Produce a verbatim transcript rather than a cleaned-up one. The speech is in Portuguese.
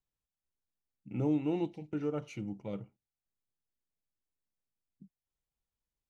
Não, não no tom pejorativo, claro.